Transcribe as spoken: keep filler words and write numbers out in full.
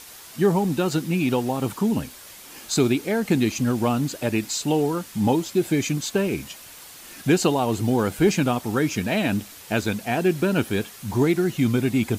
Your home doesn't need a lot of cooling, so the air conditioner runs at its slower, most efficient stage. This allows more efficient operation and, as an added benefit, greater humidity control.